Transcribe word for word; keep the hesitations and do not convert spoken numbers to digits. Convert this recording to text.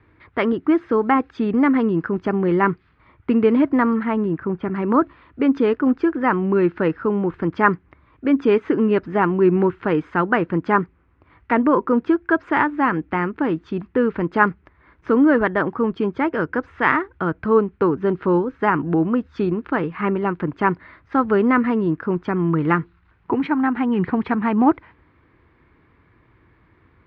Tại Nghị quyết số ba mươi chín năm hai nghìn không trăm mười lăm, tính đến hết năm hai nghìn không trăm hai mươi mốt, biên chế công chức giảm mười phẩy không một phần trăm, biên chế sự nghiệp giảm mười một phẩy sáu mươi bảy phần trăm, cán bộ công chức cấp xã giảm tám phẩy chín mươi tư phần trăm, số người hoạt động không chuyên trách ở cấp xã, ở thôn, tổ dân phố giảm bốn mươi chín phẩy hai mươi lăm phần trăm so với năm hai nghìn không trăm mười lăm. Cũng trong năm hai nghìn không trăm hai mươi mốt,